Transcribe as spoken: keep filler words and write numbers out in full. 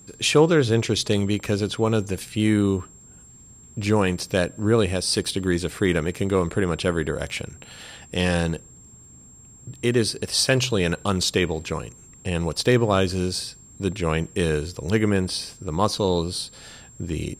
Shoulder is interesting because it's one of the few joints that really has six degrees of freedom. It can go in pretty much every direction. And it is essentially an unstable joint. And what stabilizes the joint is the ligaments, the muscles, the